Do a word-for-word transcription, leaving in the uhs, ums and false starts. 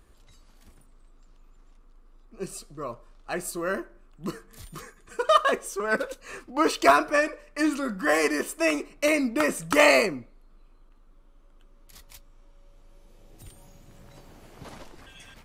It's, bro, I swear, I swear, bush camping is the greatest thing in this game.